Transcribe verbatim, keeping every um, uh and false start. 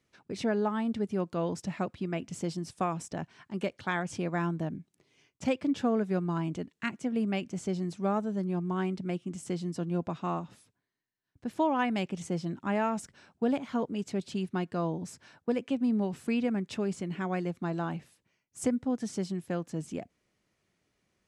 which are aligned with your goals to help you make decisions faster and get clarity around them. Take control of your mind and actively make decisions rather than your mind making decisions on your behalf. Before I make a decision, I ask, will it help me to achieve my goals? Will it give me more freedom and choice in how I live my life? Simple decision filters, yet